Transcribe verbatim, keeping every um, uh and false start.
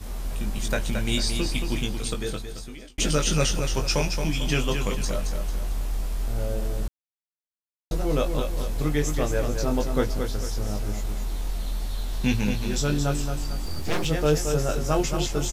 w jakimś takim miejscu i później to sobie rozpisujesz? Czy zaczynasz od początku i idziesz do końca? W ogóle od, od drugiej strony, ja zaczynam od końca scenariuszu. Jeżeli na, wiem, że to jest scenariusz, załóżmy, że to jest